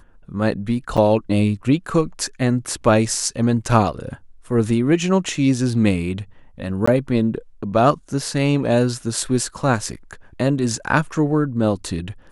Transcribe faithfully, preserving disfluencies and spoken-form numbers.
might be called a recooked and spiced Emmentaler, for the original cheese is made and ripened about the same as the Swiss classic, and is afterward melted